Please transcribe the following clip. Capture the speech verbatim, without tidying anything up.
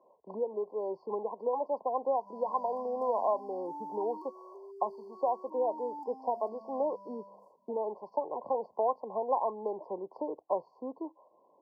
lige om lidt, Simon. Jeg har glædet mig til at snakke om det her, fordi jeg har mange meninger om øh, hypnose. Og så synes jeg også, at det her, det, det tapper ligesom ned i, i noget interessant omkring sport, som handler om mentalitet og psyke.